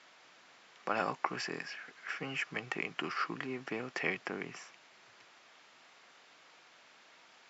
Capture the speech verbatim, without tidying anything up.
but at all cruises, French entered into truly veiled territories.